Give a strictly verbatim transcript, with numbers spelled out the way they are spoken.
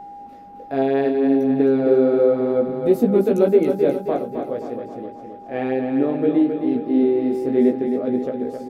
And uh, distributed loading is just part of the question actually. And normally it is related to other chapters.